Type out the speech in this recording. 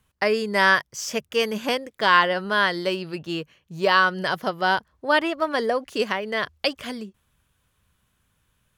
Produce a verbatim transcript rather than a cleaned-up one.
ꯑꯩꯅ ꯁꯦꯀꯦꯟ ꯍꯦꯟꯗ ꯀꯥꯔ ꯑꯃ ꯂꯩꯕꯒꯤ ꯌꯥꯝꯅ ꯑꯐꯕ ꯋꯥꯔꯦꯞ ꯑꯃ ꯂꯧꯈꯤ ꯍꯥꯏꯅ ꯑꯩ ꯈꯜꯂꯤ꯫